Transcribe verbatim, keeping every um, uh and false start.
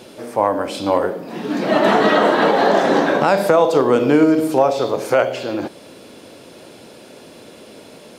Farmer snort. I felt a renewed flush of affection.